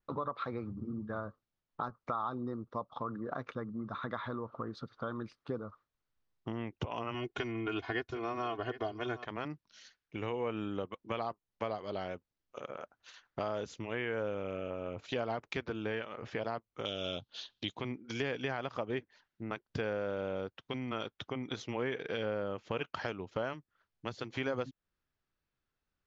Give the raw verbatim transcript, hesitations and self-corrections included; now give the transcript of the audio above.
اجرب حاجه جديده، اتعلم طبخه جديدة، اكله جديده، حاجه حلوه كويسه تتعمل كده. مم، طب انا ممكن الحاجات اللي انا بحب اعملها كمان، اللي هو اللي ب- بلعب بلعب العاب. آه آه اسمه ايه، آه في العاب كده، اللي هي في العاب آه بيكون ليها ليها علاقه بايه، انك ت- تكون تكون اسمه ايه، آه فريق حلو، فاهم؟ مثلا في لعبه